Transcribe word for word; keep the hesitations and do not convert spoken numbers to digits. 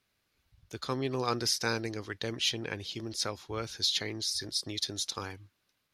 The communal understanding of redemption and human self-worth has changed since Newton's time.